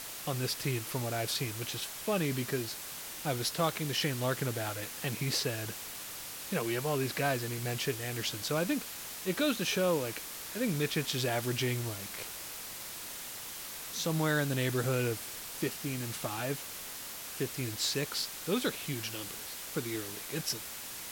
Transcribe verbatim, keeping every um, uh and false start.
on this team from what I've seen, which is funny because I was talking to Shane Larkin about it, and he said, you know, we have all these guys, and he mentioned Anderson. So I think it goes to show, like, I think Micic is averaging, like, somewhere in the neighborhood of fifteen and five, fifteen and six. Those are huge numbers for the EuroLeague. It's a